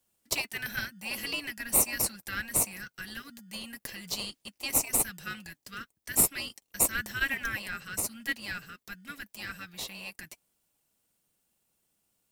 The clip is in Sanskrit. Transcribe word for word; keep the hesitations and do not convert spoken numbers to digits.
चेतनः देहलीनगरस्य सुल्तानस्य अलौद् दीन् खल्जी इत्यस्य सभां गत्वा तस्मै असाधारणायाः सुन्दर्याः पद्मवत्याः विषये कथि